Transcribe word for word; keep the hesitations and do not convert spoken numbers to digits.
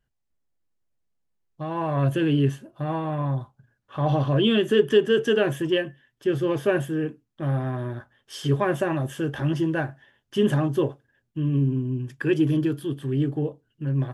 哦，这个意思哦，好好好，因为这这这这段时间就说算是啊、喜欢上了吃溏心蛋，经常做，嗯，隔几天就煮煮一锅，那马